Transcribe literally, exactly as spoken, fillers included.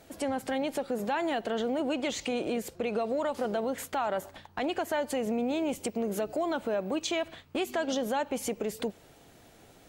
На страницах издания отражены выдержки из приговоров родовых старост. Они касаются изменений степных законов и обычаев. Есть также записи преступлений.